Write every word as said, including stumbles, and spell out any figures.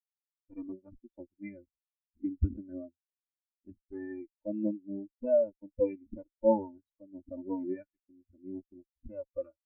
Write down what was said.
pero los gastos hormigas siempre se me van. Este, cuando me gusta contabilizar todo, es cuando salgo de viaje con mis amigos o lo que sea, para